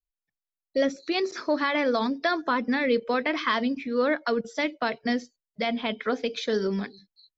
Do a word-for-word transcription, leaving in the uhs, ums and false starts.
Lesbians who had a long-term partner reported having fewer outside partners than heterosexual women.